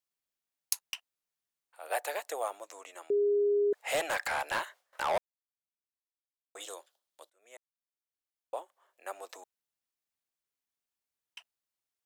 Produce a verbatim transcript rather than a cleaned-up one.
Gatagati wa muthuri na hena kana na wiro mutumia na muthuri